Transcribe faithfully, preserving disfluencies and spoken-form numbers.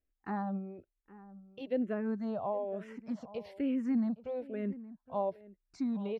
Um, um, even though there are, if, if there's an improvement of two less